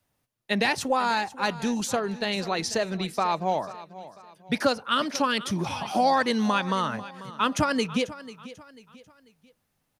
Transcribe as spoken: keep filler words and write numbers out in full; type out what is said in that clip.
And that's why I do certain things like seventy-five hard, because I'm trying to harden my mind. I'm trying to get